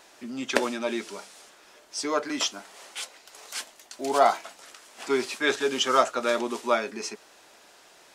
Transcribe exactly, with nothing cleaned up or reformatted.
ничего не налипло. Все отлично. Ура! То есть теперь в следующий раз, когда я буду плавить для себя,